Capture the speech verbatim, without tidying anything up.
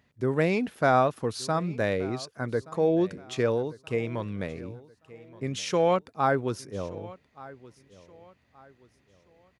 The rain fell for some days, and a cold chill came on me. In short, I was ill.